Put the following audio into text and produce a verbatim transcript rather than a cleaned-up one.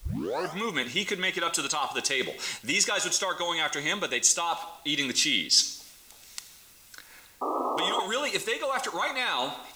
With movement, he could make it up to the top of the table. These guys would start going after him, but they'd stop eating the cheese. But you know, really, if they go after, right now,